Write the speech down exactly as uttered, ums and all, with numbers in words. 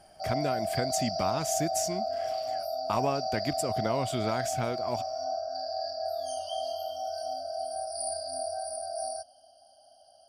kann da in fancy Bars sitzen, aber da gibt's auch genau, was du sagst, halt auch